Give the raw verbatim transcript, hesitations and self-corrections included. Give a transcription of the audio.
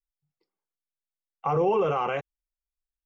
Ar ôl yr arest,